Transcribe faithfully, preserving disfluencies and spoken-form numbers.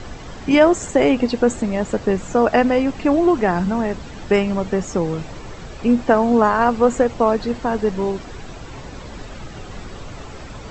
E eu sei que, tipo assim, essa pessoa é meio que um lugar, não é bem uma pessoa. Então lá você pode fazer bolo